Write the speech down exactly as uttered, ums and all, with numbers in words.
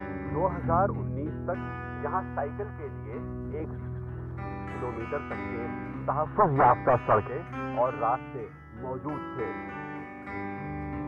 दो हज़ार उन्नीस तक यहाँ साइकिल के लिए एक किलोमीटर तक के तहफ़्फ़ुज़ याफ्ता सड़कें और रास्ते मौजूद थे।